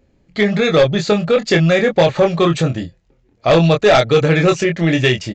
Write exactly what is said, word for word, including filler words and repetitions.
ୱିକେଣ୍ଡରେ ରବି ଶଙ୍କର ଚେନ୍ନାଇରେ ପରଫର୍ମ କରୁଛନ୍ତି, ଆଉ ମତେ ଆଗ ଧାଡ଼ିର ସିଟ୍ ମିଳିଯାଇଚି ।